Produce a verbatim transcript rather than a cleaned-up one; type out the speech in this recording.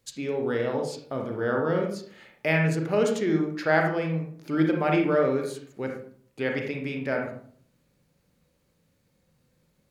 steel rails of the railroads. And as opposed to traveling through the muddy roads with everything being done